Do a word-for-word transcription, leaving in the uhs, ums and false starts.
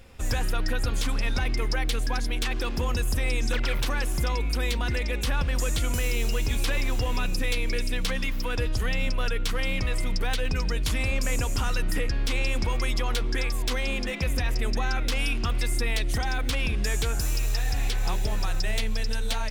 Best up cause I'm shooting like the reckless. Watch me act up on the scene. Looking fresh, so clean. My nigga, tell me what you mean when you say you on my team. Is it really for the dream or the cream? This who better new regime. Ain't no politic game when we on the big screen. Niggas asking why me? I'm just saying try me, nigga. I want my name in the light.